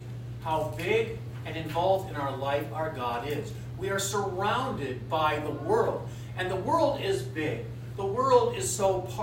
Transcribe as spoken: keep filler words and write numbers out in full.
how big and involved in our life our God is. We are surrounded by the world. And the world is big. The world is so